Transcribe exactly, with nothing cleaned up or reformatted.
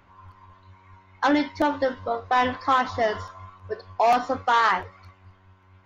Only two of the Bovang collections would all survive.